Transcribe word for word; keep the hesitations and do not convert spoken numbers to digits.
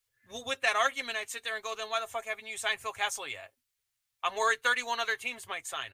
well, with that argument, I'd sit there and go, then why the fuck haven't you signed Phil Kessel yet? I'm worried thirty-one other teams might sign him.